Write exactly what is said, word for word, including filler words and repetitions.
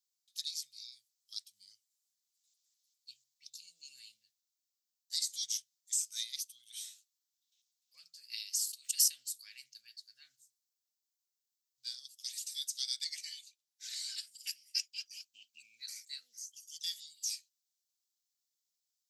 três e meio, quatro mil. E pequenininho ainda. É estúdio. Isso daí é estúdio. Quanto? É, estúdio é ser uns quarenta metros quadrados? Não, quarenta metros quadrados é grande. Meu Deus. Estúdio é vinte.